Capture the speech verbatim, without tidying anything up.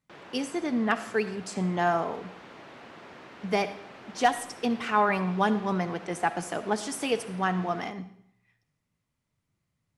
Is it enough for you to know that just empowering one woman with this episode, let's just say it's one woman,